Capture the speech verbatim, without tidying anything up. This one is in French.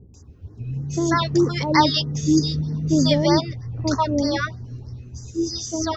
cinq rue Alexis Seven, trente et un, six cent